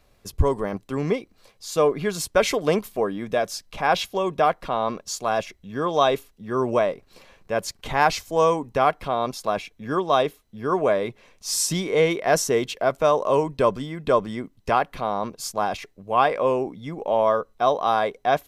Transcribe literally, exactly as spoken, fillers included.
this program through me. So here's a special link for you. That's cashflow.com slash your life your way. That's cashflow.com slash your life your way, C A S H F L O W W dot com slash Y O U R L I F